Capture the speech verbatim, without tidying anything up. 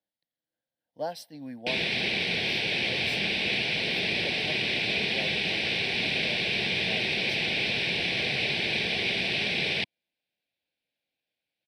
Last thing we want to do is